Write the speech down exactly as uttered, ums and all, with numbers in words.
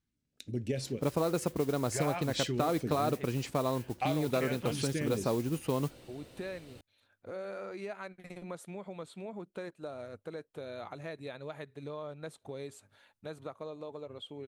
Para falar dessa programação aqui na capital e, claro, para a gente falar um pouquinho, dar orientações sobre a saúde do sono. يعني مسموح ومسموح والثالث لا الثالث على الهادي يعني واحد اللي هو الناس كويسه الناس بتاع قال الله وقال الرسول